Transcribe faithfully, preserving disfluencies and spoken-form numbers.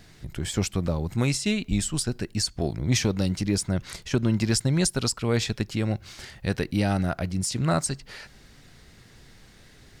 То есть все, что да, вот Моисей и Иисус это исполнил. Еще, одна интересная, еще одно интересное место, раскрывающее эту тему, это Иоанна один семнадцать.